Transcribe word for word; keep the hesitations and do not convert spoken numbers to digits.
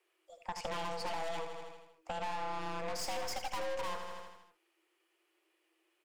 y cocinamos un solo día. Pero no sé, no sé qué tanta